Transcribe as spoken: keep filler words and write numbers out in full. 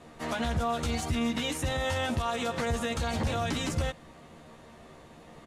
Panadol is still the same, but your presence can cure this pain.